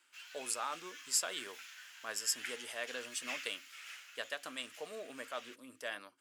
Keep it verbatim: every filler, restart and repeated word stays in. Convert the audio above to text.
ousado e saiu. Mas, assim, via de regra a gente não tem. E até também, como o mercado interno